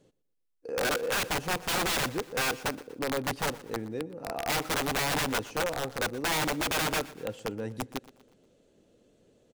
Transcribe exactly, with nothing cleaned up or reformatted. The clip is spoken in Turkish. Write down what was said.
Ee, evet, şu an faydalıcı. Ee, şu an normal bekar evindeyim. Ankara'da da ailem yaşıyor. Ankara'da da ailemle beraber yaşıyorum. Yani gittim.